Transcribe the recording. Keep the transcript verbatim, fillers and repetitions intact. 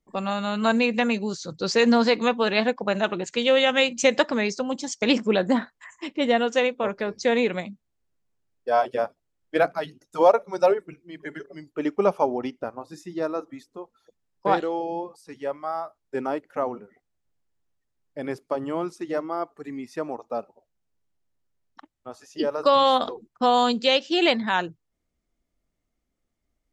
o no, no, no ni de mi gusto. Entonces no sé qué me podrías recomendar, porque es que yo ya me siento que me he visto muchas películas ya, que ya no sé ni por qué Ok, opción irme. ya, ya. Mira, ay, te voy a recomendar mi, pel- mi pe- mi película favorita. No sé si ya la has visto, ¿Cuál? pero se llama The Nightcrawler. En español se llama Primicia Mortal. No sé si Y ya la has con, visto. con Jake Gyllenhaal.